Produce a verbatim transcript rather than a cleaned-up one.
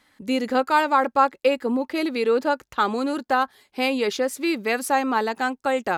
दीर्घकाळ वाडपाक एक मुखेल विरोधक थांबून उरता हें यशस्वी वेवसाय मालकांक कळटा.